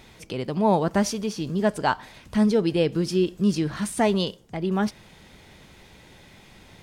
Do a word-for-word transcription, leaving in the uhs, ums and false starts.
けれども、私自身にがつが誕生日で無事にじゅうはっさいになりました。